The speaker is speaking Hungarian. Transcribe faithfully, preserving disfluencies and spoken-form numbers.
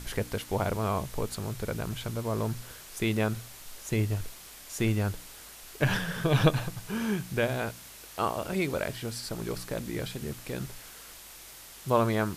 És kettes pohár van a polcomon, töredelmesen bevallom. Szégyen, szégyen, szégyen. De a Jégvarázs is azt hiszem, hogy Oscar díjas egyébként. Valamilyen